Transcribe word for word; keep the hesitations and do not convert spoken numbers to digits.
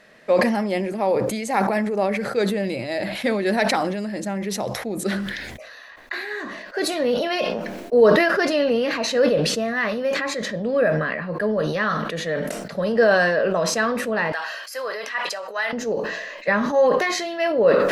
我看他们颜值的话，我第一下关注到是贺峻霖，因为我觉得他长得真的很像一只小兔子。啊，贺峻霖，因为我对贺峻霖还是有点偏爱，因为他是成都人嘛，然后跟我一样就是同一个老乡出来的，所以我对他比较关注。然后但是因为我